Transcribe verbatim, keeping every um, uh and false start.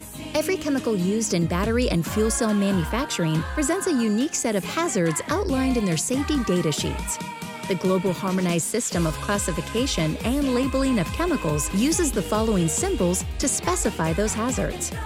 Every chemical used in battery and fuel cell manufacturing presents a unique set of hazards outlined in their safety data sheets. The Global Harmonized System of Classification and Labeling of Chemicals uses the following symbols to specify those hazards.